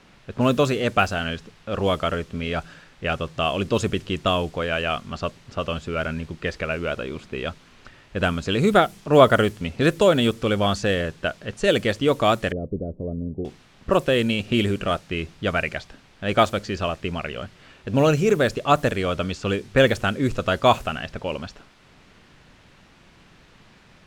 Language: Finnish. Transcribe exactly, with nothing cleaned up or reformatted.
Et mulla oli tosi epäsäännöllistä ruokarytmiä ja, ja tota, oli tosi pitkiä taukoja ja mä sat, satoin syödä niin kuin keskellä yötä justiin ja, ja tämmöisiä. Eli hyvä ruokarytmi. Ja se toinen juttu oli vaan se, että et selkeästi joka ateria pitäisi olla niin kuin proteiinia, hiilihydraattia ja värikästä. Eli kasveksia, salattia, marjoja. Et mulla oli hirveästi aterioita, missä oli pelkästään yhtä tai kahta näistä kolmesta.